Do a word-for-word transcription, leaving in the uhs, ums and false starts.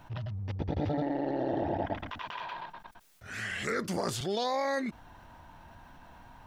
It was long